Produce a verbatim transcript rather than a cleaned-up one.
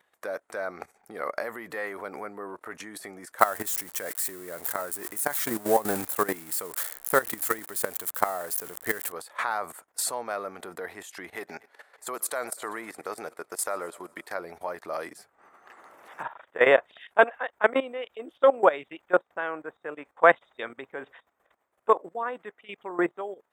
that um, you know, every day when, when we're producing these car history checks here on cars, it's actually one in three. So thirty-three percent of cars that appear to us have some element of their history hidden. So it stands to reason, doesn't it, that the sellers would be telling white lies? Yeah, and I, I mean, in some ways it does sound a silly question, because, but why do people resort